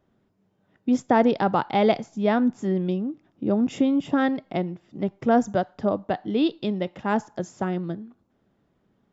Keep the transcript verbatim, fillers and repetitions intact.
we studied about Alex Yam Ziming Yeo Kian Chye and Nicolas Burton Buckley in the class assignment